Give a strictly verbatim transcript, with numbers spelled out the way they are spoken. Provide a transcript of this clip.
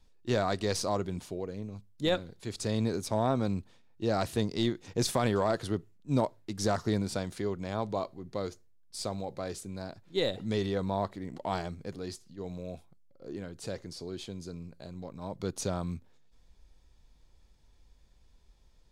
yeah, I guess I'd have been fourteen or yep. you know, fifteen at the time. And yeah, I think he, it's funny, right? Because we're not exactly in the same field now, but we're both somewhat based in that yeah. media marketing. I am, at least. You're more, you know, tech and solutions and, and whatnot. But um,